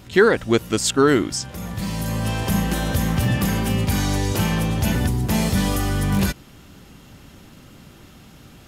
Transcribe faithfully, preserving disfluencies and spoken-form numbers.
Cure it with the screws.